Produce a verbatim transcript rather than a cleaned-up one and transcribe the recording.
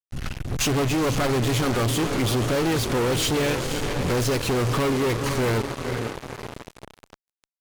Przychodziło prawie dziesiąt osób i zupełnie społecznie, bez jakiegokolwiek